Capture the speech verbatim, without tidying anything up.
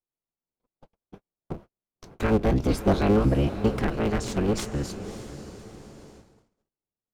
Cantantes de renombre y carreras solistas.